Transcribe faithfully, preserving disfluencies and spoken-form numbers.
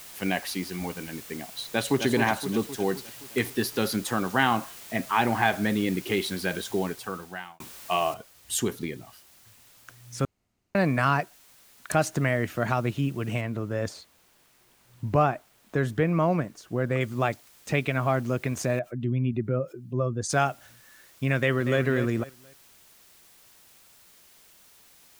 for next season more than anything else. That's what that's you're going to have to look towards if this doesn't turn around. And I don't have many indications that it's going to turn around uh, swiftly enough. So it's kind of not customary for how the Heat would handle this, but there's been moments where they've like taken a hard look and said, do we need to blow, blow this up? You know, they were literally like,